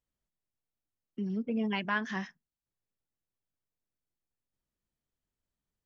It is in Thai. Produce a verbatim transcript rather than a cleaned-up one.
อืมเป็นยังไงบ้างคะ